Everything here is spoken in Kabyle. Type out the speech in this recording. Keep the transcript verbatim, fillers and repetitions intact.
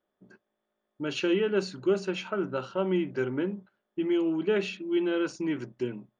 Maca yal aseggas acḥal d axxam i yeddremen imi ulac win ara sen-ibedden.